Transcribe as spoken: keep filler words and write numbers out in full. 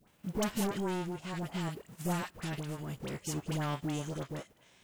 definitely we haven't had that kind of a winter, so we can all be a little bit